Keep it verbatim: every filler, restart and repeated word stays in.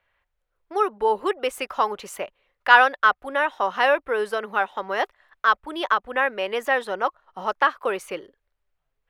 মোৰ বহুত বেছি খং উঠিছে কাৰণ আপোনাৰ সহায়ৰ প্ৰয়োজন হোৱাৰ সময়ত আপুনি আপোনাৰ মেনেজাৰজনক হতাশ কৰিছিল।